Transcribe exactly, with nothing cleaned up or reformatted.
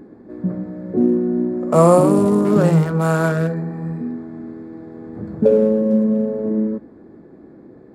Oh, am I?